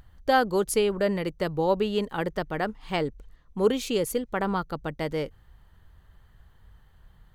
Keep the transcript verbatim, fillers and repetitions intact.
த கோட்சேவுடன் நடித்த பாபியின் அடுத்த படம் ஹெல்ப், மொரீஷியஸில் படமாக்கப்பட்டது.